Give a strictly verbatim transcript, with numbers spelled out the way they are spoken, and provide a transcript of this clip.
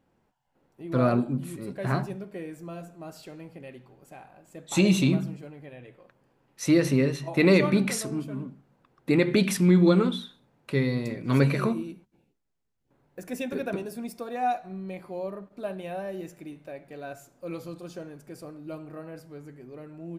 Pero, Igual, al- Jujutsu sí, Kaisen ajá. siento que es más, más shonen genérico. O sea, se Sí, parece más a sí, un shonen genérico. sí, así es. O un Tiene shonen, pero pics, no un shonen. mm, tiene pics muy buenos que no me quejo. Sí, es que siento que Pe- pe- también es una historia mejor planeada y escrita que las, o los otros shonens que son long runners, pues de que duran